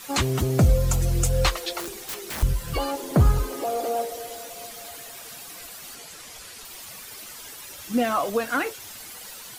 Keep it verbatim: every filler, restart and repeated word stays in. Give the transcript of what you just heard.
Now, when I